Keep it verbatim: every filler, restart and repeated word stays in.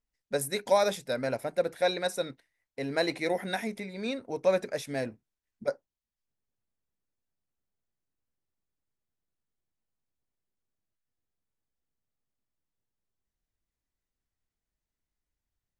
بس دي قاعده عشان تعملها، فانت بتخلي مثلا الملك يروح ناحيه اليمين والطابه تبقى شماله. ب...